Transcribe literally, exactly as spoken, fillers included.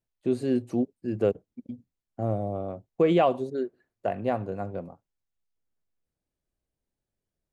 就是竹子的呃辉耀，就是胆量的那个嘛。